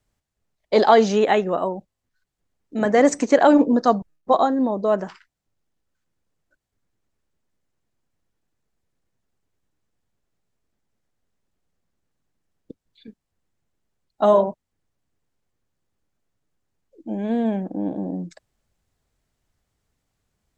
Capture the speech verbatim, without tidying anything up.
الاي جي، ايوه، اه. مدارس كتير قوي مطبقه الموضوع ده. اه. امم.